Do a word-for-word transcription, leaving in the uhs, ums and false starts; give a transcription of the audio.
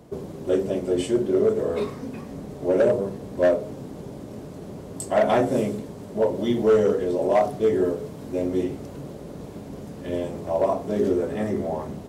they think they should do it or whatever. But I, I think what we wear is a lot bigger than me and a lot bigger than anyone.